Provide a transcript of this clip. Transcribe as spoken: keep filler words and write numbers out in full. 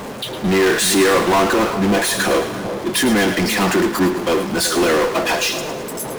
Near Sierra Blanca, New Mexico, the two men encountered a group of Mescalero Apache.